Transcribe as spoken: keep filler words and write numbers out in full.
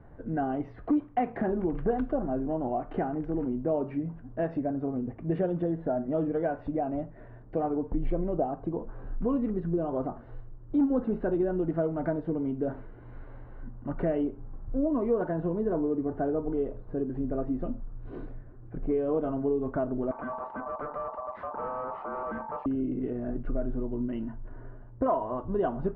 Nice, qui è Caneludo, bentornati in una nuova Cane Solo Mid. Oggi, eh sì, Cane Solo Mid, The Challenge del Salmi. Oggi ragazzi, Cane, tornato col pigiamino tattico. Voglio dirvi subito una cosa. In molti mi state chiedendo di fare una Cane Solo Mid. Ok, uno, io la Cane Solo Mid la volevo riportare dopo che sarebbe finita la season, perché ora non volevo toccarlo quella e eh, giocare solo col main. Però, vediamo, se